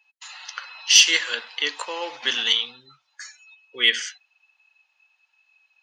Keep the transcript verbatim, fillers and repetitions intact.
She heard echo billowing with